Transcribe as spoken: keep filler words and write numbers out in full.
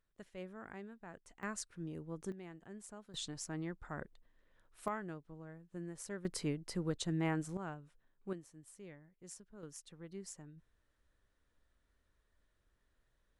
The favor I am about to ask from you will demand unselfishness on your part, far nobler than the servitude to which a man's love, when sincere, is supposed to reduce him.